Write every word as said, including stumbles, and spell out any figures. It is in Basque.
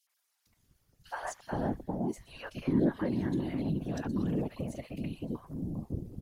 Badaezpada, ez nioke Amalian nire inolako erreferentziarik egingo.